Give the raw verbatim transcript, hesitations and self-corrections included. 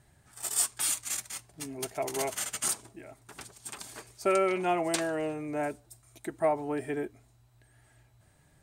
And look how rough. Yeah. So not a winner, and that you could probably hit it